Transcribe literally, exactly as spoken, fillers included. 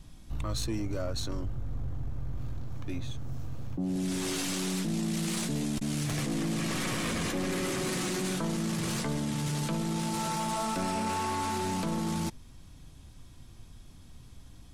I'll see you guys soon. Peace.